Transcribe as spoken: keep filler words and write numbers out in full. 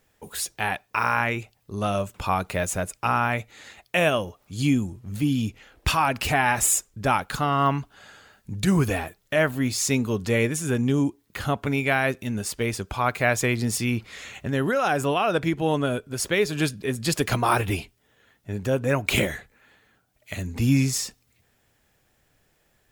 at I Love Podcasts. That's I L U V podcasts dot com. Do that every single day. This is a new company, guys, in the space of podcast agency, and they realize a lot of the people in the, the space are just it's just a commodity, and it does, they don't care. And these